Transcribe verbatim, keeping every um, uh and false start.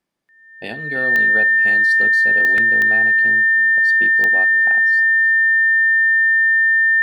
A young girl in red pants looks at a window mannequin as people walk past.